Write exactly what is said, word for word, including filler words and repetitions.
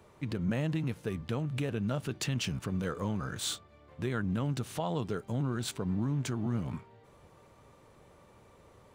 demanding if they don't get enough attention from their owners. They are known to follow their owners from room to room.